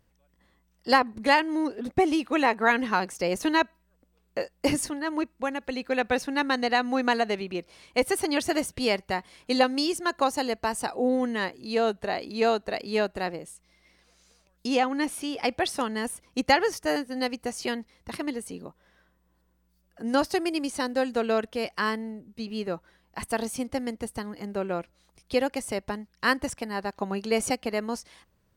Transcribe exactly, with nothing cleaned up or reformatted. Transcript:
La gran película Groundhog's Day es una, es una muy buena película, pero es una manera muy mala de vivir. Este señor se despierta y la misma cosa le pasa una y otra y otra y otra vez. Y aún así hay personas, y tal vez ustedes en una habitación, déjenme les digo, no estoy minimizando el dolor que han vivido. Hasta recientemente están en dolor. Quiero que sepan, antes que nada, como iglesia queremos